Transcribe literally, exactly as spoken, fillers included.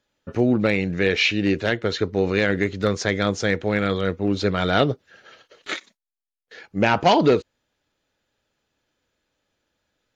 pool, ben, il devait chier les tanks parce que pour vrai, un gars qui donne cinquante-cinq points dans un pool, c'est malade. Mais à part de